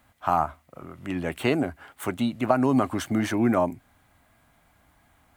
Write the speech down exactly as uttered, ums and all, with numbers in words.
har ville erkende, fordi det var noget, man kunne smyge sig udenom.